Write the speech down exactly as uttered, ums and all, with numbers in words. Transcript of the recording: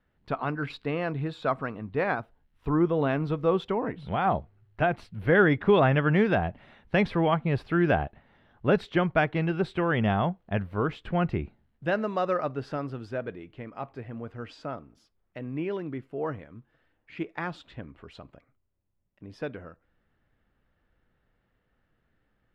to understand his suffering and death through the lens of those stories. Wow, that's very cool. I never knew that. Thanks for walking us through that. Let's jump back into the story now at verse twenty. Then the mother of the sons of Zebedee came up to him with her sons, and kneeling before him, she asked him for something. And he said to her,